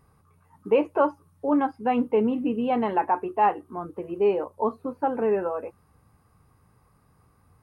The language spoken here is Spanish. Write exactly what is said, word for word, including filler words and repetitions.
De estos, unos veinte mil vivían en la capital, Montevideo, o sus alrededores.